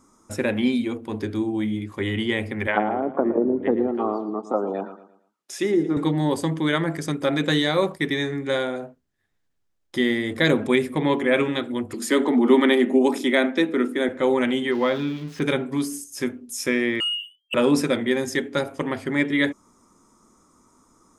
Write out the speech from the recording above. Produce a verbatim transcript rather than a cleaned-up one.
hacer anillos, ponte tú, y joyería en general. Ah, también en serio no, no sabía. Sí, son como son programas que son tan detallados que tienen la que, claro, podéis como crear una construcción con volúmenes y cubos gigantes, pero al fin y al cabo un anillo igual se traduce, se, se traduce también en ciertas formas geométricas